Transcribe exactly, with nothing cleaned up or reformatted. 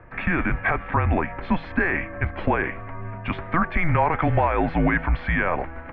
kid and pet friendly, so stay and play. Just thirteen nautical miles away from Seattle.